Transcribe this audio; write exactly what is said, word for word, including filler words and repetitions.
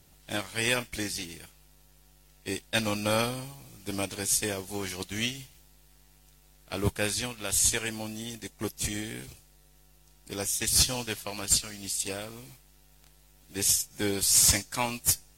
un réel plaisir et un honneur de m'adresser à vous aujourd'hui à l'occasion de la cérémonie de clôture de la session de formation initiale de, de cinquante